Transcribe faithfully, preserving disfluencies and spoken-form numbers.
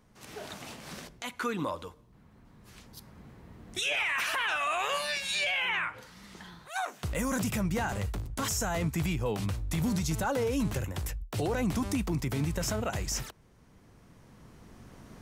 Ecco il modo. Yeah! Oh, yeah! È ora di cambiare. Passa a M T V Home, tivù digitale e internet. Ora in tutti i punti vendita Sunrise.